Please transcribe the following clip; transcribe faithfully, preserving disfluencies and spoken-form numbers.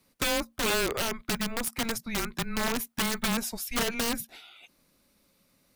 todos pedimos que el estudiante no esté en redes sociales